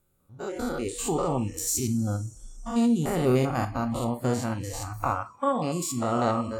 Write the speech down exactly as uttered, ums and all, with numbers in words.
特别触动你的心呢？欢迎你在留言板当中分享你的想法，让我们一起聊聊你的